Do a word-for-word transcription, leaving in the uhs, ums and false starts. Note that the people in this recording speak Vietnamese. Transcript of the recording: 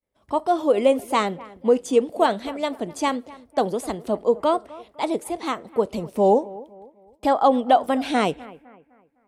Có cơ hội lên sàn mới chiếm khoảng hai mươi lăm phần trăm tổng số sản phẩm ô cốp đã được xếp hạng của thành phố. Theo ông Đậu Văn Hải,